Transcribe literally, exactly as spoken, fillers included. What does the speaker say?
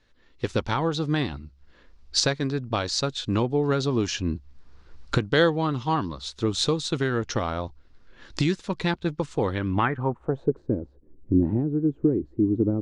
if the powers of man, seconded by such noble resolution, could bear one harmless through so severe a trial, the youthful captive before him might hope for success in the hazardous race he was about